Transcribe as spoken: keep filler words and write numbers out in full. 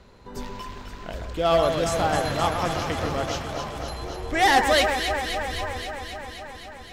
Alright, go, and this time, not concentrate too much. But yeah, it's like...